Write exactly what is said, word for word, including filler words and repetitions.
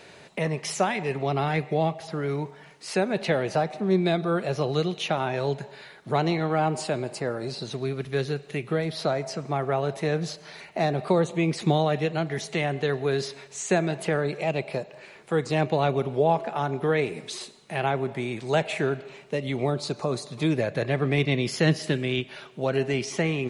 and excited when I walk through cemeteries. I can remember as a little child running around cemeteries as we would visit the grave sites of my relatives. And of course, being small, I didn't understand there was cemetery etiquette. For example, I would walk on graves, and I would be lectured that you weren't supposed to do that. That never made any sense to me. What are they saying